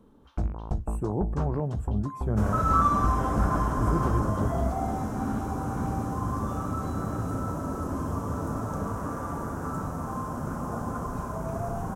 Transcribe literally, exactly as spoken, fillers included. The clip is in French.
Se replongeant dans son dictionnaire, Zedrine.